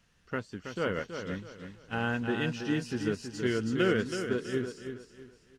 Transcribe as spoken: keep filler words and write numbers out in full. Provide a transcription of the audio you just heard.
impressive show, actually. And it introduces us to a Lewis that is